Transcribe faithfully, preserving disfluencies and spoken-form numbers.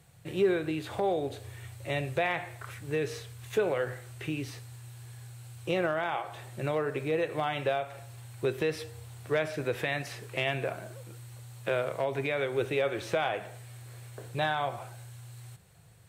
either of these holes and back this filler piece in or out in order to get it lined up with this rest of the fence and uh, uh, all together with the other side. Now,